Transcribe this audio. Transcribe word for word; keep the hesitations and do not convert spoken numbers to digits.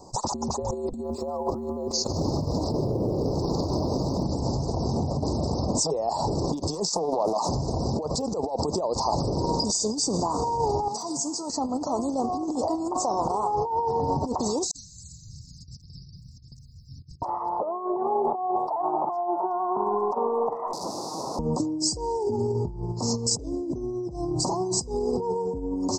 姐，你别说我了，我真的忘不掉他。你醒醒吧，他已经坐上门口那辆宾利跟人走了，你别